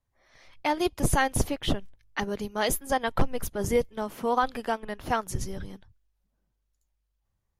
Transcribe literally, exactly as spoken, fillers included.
Er liebte Science Fiction, aber die meisten seiner Comics basierten auf vorangegangenen Fernsehserien.